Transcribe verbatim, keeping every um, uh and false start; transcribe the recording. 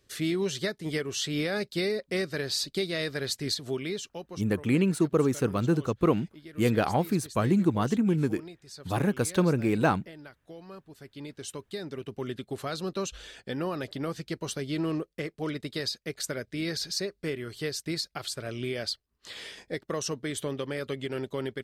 φύους για την γερουσία και έδρες και για έδρες της Βουλής. இந்த cleaning supervisor வந்ததுக்கு அப்புறம் எங்க ஆபீஸ் பளிங்கு மாதிரி மின்னுது. வர்ற கஸ்டமருங்க எல்லாம் ένα κόμμα που θα κινείται στο κέντρο του πολιτικού φάσματος, ενώ ανακοινώθηκε πως θα γίνουν πολιτικές εκστρατείες σε περιοχές της Αυστραλίας. Εκπρόσωποι στον τομέα των κοινωνικών υπηρεσιών